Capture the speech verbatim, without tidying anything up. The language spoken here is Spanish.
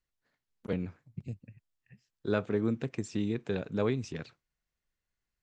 Bueno, la pregunta que sigue te la, la voy a iniciar.